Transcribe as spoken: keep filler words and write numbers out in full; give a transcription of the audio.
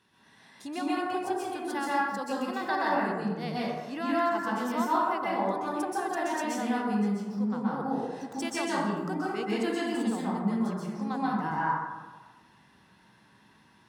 김영민 코치조차 국적이 캐나다를 알고 있는데 이러한 과정에서 회사에 어떤 협상 절차를 진행하고 있는지 궁금하고 국제적인 혹은 외교적인 기준은 없는지 궁금합니다.